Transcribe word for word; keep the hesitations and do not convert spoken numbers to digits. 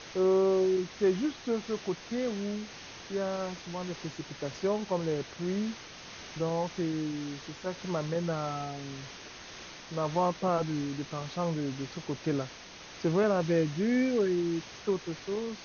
Euh, c'est juste ce côté où il y a souvent des précipitations comme les pluies. Donc c'est c'est ça qui m'amène à n'avoir pas de, de penchant de, de ce côté-là. C'est vrai, la verdure et toute autre chose,